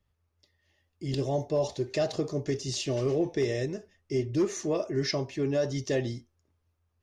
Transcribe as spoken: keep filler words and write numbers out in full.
Il remporte quatre compétitions européennes et deux fois le championnat d'Italie.